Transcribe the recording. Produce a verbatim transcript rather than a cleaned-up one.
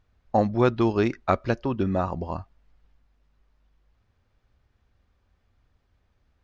En bois doré à plateau de marbre.